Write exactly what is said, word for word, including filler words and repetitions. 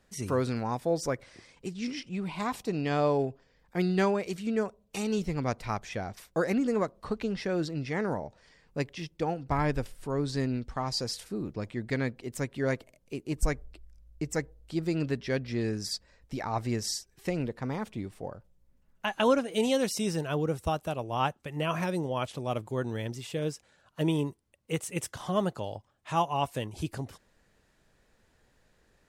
frozen waffles. Like, it, you you have to know. I mean, know if you know anything about Top Chef or anything about cooking shows in general, like, just don't buy the frozen processed food. Like, you're gonna. It's like you're like. It, it's like. It's like giving the judges the obvious thing to come after you for. I, I would have any other season. I would have thought that a lot, but now having watched a lot of Gordon Ramsay shows, I mean, it's it's comical how often he compl-